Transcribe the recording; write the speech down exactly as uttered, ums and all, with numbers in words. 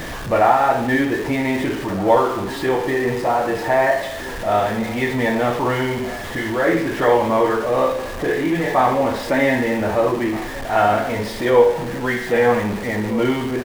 But I knew that ten inches would work, would still fit inside this hatch, uh, and it gives me enough room to raise the trolling motor up to, even if I want to stand in the Hobie uh, and still reach down and, and move it